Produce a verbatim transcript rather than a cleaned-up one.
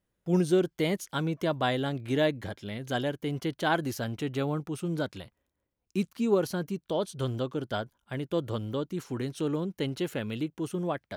पूण जर तेंच आमी त्या बायलांक गिरायक घातलें जाल्यार तेंचें चार दिसांचें जेवण पसून जातलें. इतकीं वर्सां तीं तोच धंदो करतात आनी तो धंदो तीं फुडें चलोवन तेंचे फॅमिलीक पसून वाडटात.